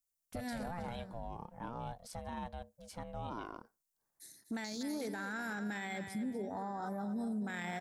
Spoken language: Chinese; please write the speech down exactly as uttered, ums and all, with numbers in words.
就几十块钱一股，然后现在都一千多了。买英伟达，买苹果，然后买